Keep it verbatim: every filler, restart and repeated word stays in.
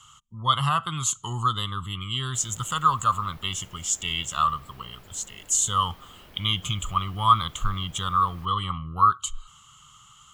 what happens over the intervening years is the federal government basically stays out of the way of the states. So in eighteen twenty-one, Attorney General William Wirt